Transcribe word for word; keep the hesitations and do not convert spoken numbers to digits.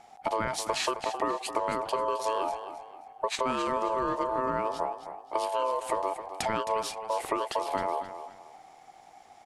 It is the ship that moves the mountain museum, which lies on the northern horizon, as viewed from the Tigris or Fleeting Valley.